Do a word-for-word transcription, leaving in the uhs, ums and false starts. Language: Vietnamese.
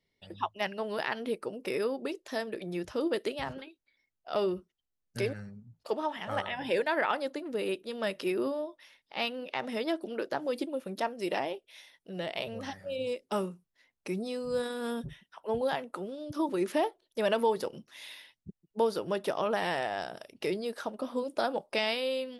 Học ngành ngôn ngữ Anh thì cũng kiểu biết thêm được nhiều thứ về tiếng Anh ấy. Ừ, Ừ. kiểu cũng không hẳn là Ờ. am hiểu nó rõ như tiếng Việt, nhưng mà kiểu An am hiểu nhất cũng được tám mươi chín mươi phần trăm gì đấy. Nên An thấy Wow. ừ kiểu như ờ, học ngôn ngữ Anh cũng thú vị phết, nhưng mà nó vô dụng. Vô dụng ở chỗ là kiểu như không có hướng tới một cái